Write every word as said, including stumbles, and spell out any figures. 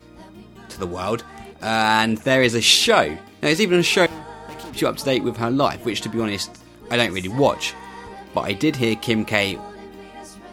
to the world, and there is a show. Now, there's even a show that keeps you up to date with her life, which, to be honest, I don't really watch. But I did hear Kim K